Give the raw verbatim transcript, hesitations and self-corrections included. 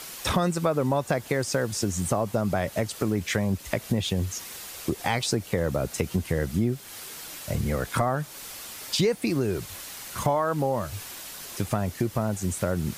tons of other multi-care services. It's all done by expertly trained technicians who actually care about taking care of you and your car. Jiffy Lube, car more. To find coupons and start an